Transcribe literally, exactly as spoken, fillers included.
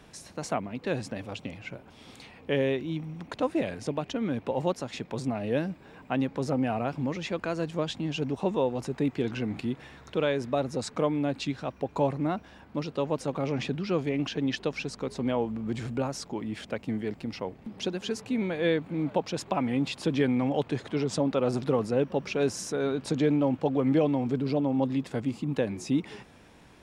jest ta sama i to jest najważniejsze. I kto wie, zobaczymy, po owocach się poznaje, a nie po zamiarach. Może się okazać właśnie, że duchowe owoce tej pielgrzymki, która jest bardzo skromna, cicha, pokorna, może te owoce okażą się dużo większe niż to wszystko, co miałoby być w blasku i w takim wielkim show. Przede wszystkim poprzez pamięć codzienną o tych, którzy są teraz w drodze, poprzez codzienną, pogłębioną, wydłużoną modlitwę w ich intencji,